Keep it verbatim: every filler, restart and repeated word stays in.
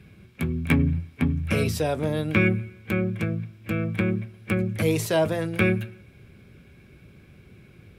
A seven, A seven.